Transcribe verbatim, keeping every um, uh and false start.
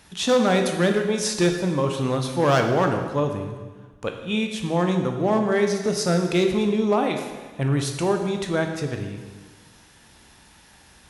The chill nights rendered me stiff and motionless, for I wore no clothing. But each morning the warm rays of the sun gave me new life and restored me to activity.